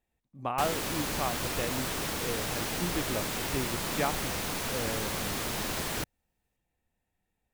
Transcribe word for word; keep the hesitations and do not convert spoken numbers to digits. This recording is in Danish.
meget ud fra, hvordan øh, han udvikler David Jaffe. Øh,